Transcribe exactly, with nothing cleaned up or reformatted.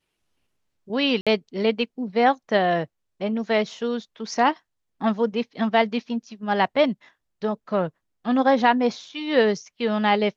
Oui, les, les découvertes, euh, les nouvelles choses, tout ça, on vaut, déf- on valent définitivement la peine. Donc, euh, on n'aurait jamais su euh, ce qu'on allait